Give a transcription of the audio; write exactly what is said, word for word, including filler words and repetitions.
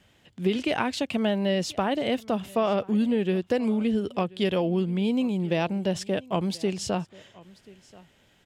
Hvilke aktier kan man spejde efter for at udnytte den mulighed, og giver det overhovedet mening i en verden, der skal omstille sig?